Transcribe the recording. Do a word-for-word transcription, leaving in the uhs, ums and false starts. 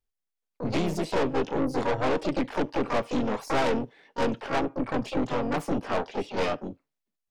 Wie sicher wird unsere heutige Kryptographie noch sein, wenn Quantencomputer massentauglich werden?